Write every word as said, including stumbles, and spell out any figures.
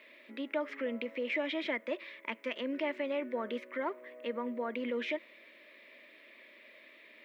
detox green tea face ওয়াশের সাথে একটা এম ক্যাফেনের বডি স্ক্রাব এবং বডি লোশন